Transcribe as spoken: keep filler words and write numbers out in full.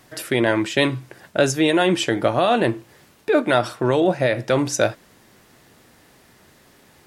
faoin am sin, as bhí an aimsir go hálainn, beag nach róthaithe domsa.